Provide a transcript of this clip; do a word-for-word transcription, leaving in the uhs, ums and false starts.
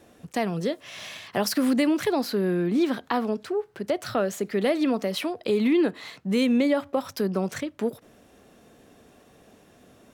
allons dire. Alors, ce que vous démontrez dans ce livre, avant tout, peut-être, c'est que l'alimentation est l'une des meilleures portes d'entrée pour